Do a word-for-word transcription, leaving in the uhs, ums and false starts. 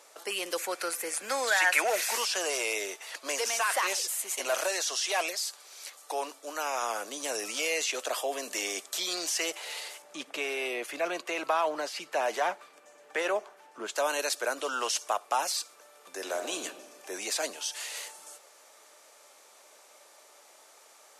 pidiendo fotos desnudas. Sí, que hubo un cruce de mensajes, de mensajes sí, en las redes sociales con una niña de diez y otra joven de quince, y que finalmente él va a una cita allá, pero lo estaban era esperando los papás de la niña de diez años.